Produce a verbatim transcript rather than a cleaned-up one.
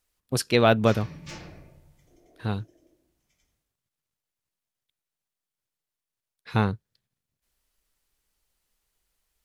उसके बाद बताओ। हाँ। हाँ।